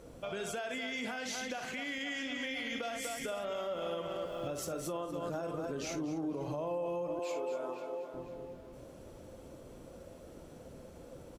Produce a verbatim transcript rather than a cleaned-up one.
به ذریحش دخیل میبستم، پس از آن غرق شور و حال شدم.